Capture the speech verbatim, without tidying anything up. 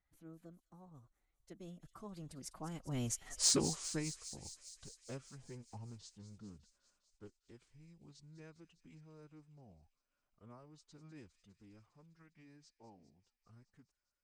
through them all, to be, according to his quiet ways, so faithful to everything honest and good, that if he was never to be heard of more, and I was to live to be a hundred years old, I could